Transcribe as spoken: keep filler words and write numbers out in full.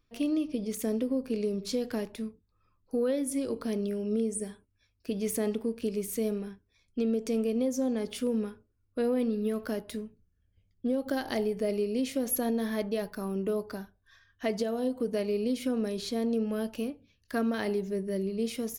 Lakini kijisanduku kilimcheka tu. Huwezi ukaniumiza. Kijisanduku kilisema, nimetengenezwa na chuma, wewe ni nyoka tu. Nyoka alidhalilishwa sana hadi akaondoka. Hajawahi kudhalilishwa maishani mwake kama alivyodhalilishwa